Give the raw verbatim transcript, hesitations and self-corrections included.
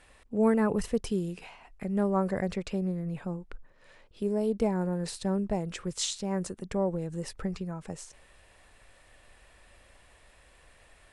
Worn out with fatigue, and no longer entertaining any hope, he lay down on a stone bench which stands at the doorway of this printing office.